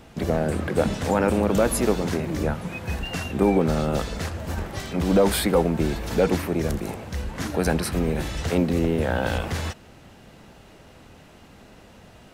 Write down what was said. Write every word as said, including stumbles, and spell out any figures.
Ndika ndika wana rumwe rubatsiro pamberi ya. Ndogona ndoda kusvika kumberi, ndoda kufurira mberi. Koza ndisumira and uh,